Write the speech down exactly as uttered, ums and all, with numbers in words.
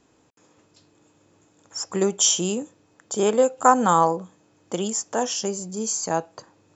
включи телеканал триста шестьдесят